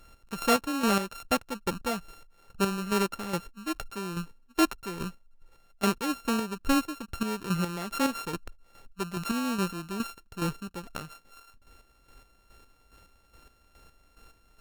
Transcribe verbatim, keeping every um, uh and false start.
The Sultan and I expected the death when we heard a cry of victory, victory, and instantly the princess appeared in her natural shape, but the genie was reduced to a heap of ashes.